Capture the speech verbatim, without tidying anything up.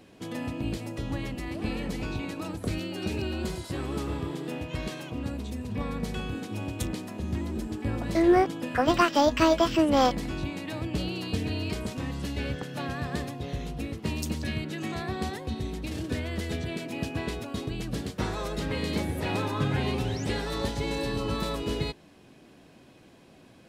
うむ、これが正解ですね。